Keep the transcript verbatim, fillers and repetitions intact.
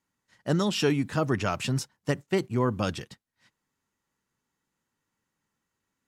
And they'll show you coverage options that fit your budget.